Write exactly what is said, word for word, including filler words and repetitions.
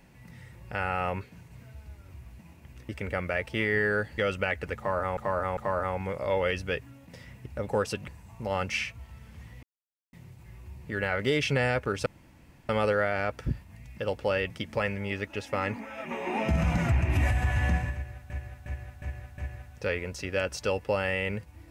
Um, you can come back here, goes back to the car home, car home, car home always, but of course it launch your navigation app or some, some other app. It'll play, keep playing the music just fine. So you can see that still playing.